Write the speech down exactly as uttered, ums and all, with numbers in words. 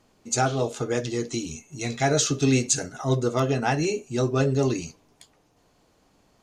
Utilitzar l'alfabet llatí, i encara s'utilitzen el devanagari i el bengalí.